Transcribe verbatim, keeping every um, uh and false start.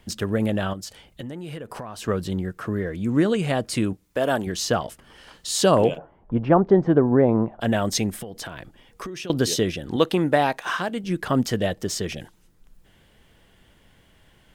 to ring announce, and then you hit a crossroads in your career. You really had to bet on yourself. So yeah. you jumped into the ring announcing full-time. Crucial decision. Yeah. Looking back, how did you come to that decision?